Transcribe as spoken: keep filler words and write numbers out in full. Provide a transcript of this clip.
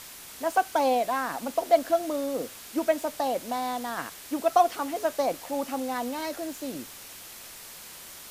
แล้วสเตทอ่ะมันต้องเป็นเครื่องมืออยู่เป็นสเตทแมนอ่ะอยู่ก็ต้องทำให้สเตทครูทำงานง่ายขึ้นสิ